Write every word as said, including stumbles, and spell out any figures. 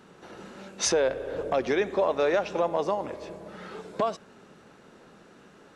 se agjërim ka edhe jashtë Ramazanit. Pas